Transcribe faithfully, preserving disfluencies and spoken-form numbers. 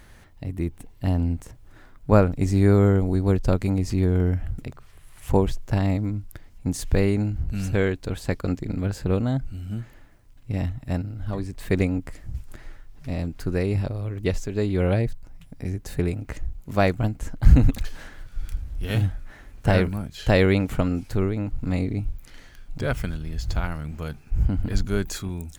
I did. And well, is your we were talking is your like fourth time in Spain, mm. third or second in Barcelona? Mm-hmm. Yeah. And how is it feeling um, today or yesterday you arrived? Is it feeling vibrant? Yeah. Tire- much. Tiring from touring, maybe. Definitely, it's tiring, but it's good to